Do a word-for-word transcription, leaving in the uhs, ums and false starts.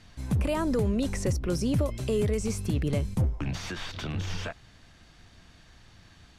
creando un mix esplosivo e irresistibile.